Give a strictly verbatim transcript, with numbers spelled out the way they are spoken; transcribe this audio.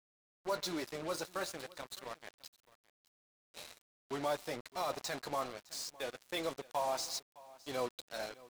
what do we think? What's the first thing that comes to our head? We might think, ah, oh, the Ten Commandments. They're the thing of the past. You know, uh,